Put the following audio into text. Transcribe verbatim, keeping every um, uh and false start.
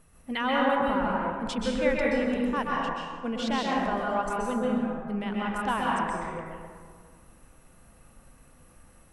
An hour went by, and she prepared to leave the cottage when a shadow fell across the window in Matlock Styles' appeared.